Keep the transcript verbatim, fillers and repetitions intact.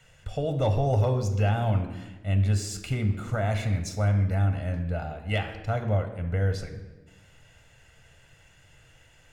pulled the whole hose down and just came crashing and slamming down. And uh, yeah, talk about embarrassing.